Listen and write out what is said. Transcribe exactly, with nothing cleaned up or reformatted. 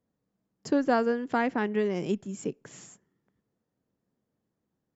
two thousand five hundred and eighty six